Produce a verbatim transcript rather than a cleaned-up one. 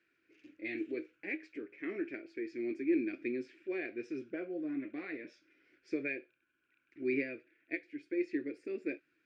And with extra countertop space, and once again, nothing is flat. This is beveled on the bias so that we have extra space here, but still that